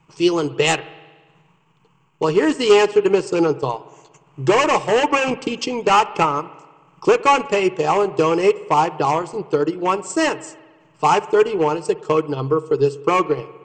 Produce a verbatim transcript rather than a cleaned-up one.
feeling better. Well, here's the answer to Miz Linenthal. Go to whole brain teaching dot com, click on PayPal, and donate five dollars and thirty-one cents. five thirty-one is a code number for this program.